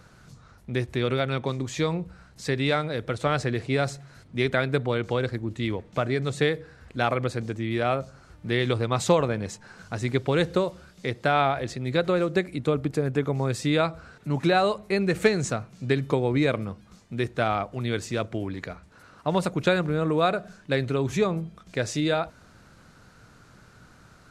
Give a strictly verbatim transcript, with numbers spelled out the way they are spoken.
de este órgano de conducción serían eh, personas elegidas directamente por el Poder Ejecutivo, perdiéndose la representatividad de los demás órdenes. Así que por esto está el sindicato de la U T E C y todo el PIT-C N T, como decía, nucleado en defensa del cogobierno de esta universidad pública. Vamos a escuchar en primer lugar la introducción que hacía